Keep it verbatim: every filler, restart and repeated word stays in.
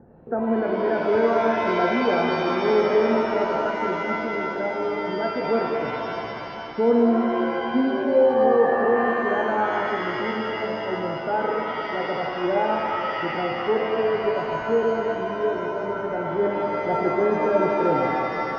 Estamos en la primera prueba en la vida, donde tenemos que pasar por el curso de grado más que fuerte. Son cinco nuevos trenes que van a permitir aumentar la capacidad de transporte de pasajeros y eventualmente también la frecuencia de los trenes.